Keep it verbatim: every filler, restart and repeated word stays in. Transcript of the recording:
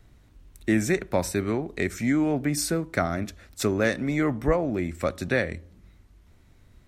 Is it possible, if you will be so kind, to lend me your Broly for today?